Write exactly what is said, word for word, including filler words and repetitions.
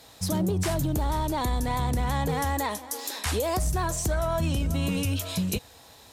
So let me tell you, na na na na na na. Yes, not so easy.